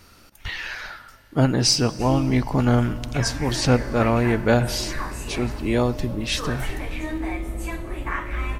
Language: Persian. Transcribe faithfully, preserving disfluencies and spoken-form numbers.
من استقبال می کنم از فرصت برای بحث جزئیات بیشتر.